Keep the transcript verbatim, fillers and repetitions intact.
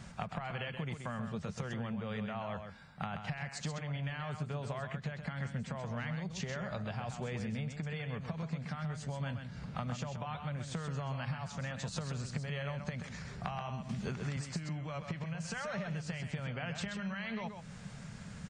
uh, private equity firms with a thirty-one billion dollar uh, tax. Joining me now is the bill's architect, Congressman Charles Rangel, chair of the House Ways and Means Committee, and Republican Congresswoman uh, Michelle Bachmann, who serves on the House Financial Services Committee. I don't think um, th these two uh, people necessarily have the same feeling about it. Chairman Rangel,